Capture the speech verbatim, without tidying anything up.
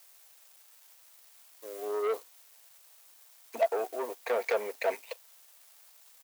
و... لا قول، كمل كمل كمل.